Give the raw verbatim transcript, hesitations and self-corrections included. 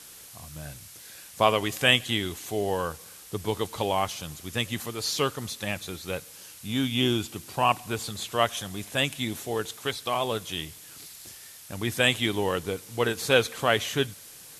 Amen. Father, we thank you for the book of Colossians. We thank you for the circumstances that you used to prompt this instruction. We thank you for its Christology. And we thank you, Lord, that what it says Christ should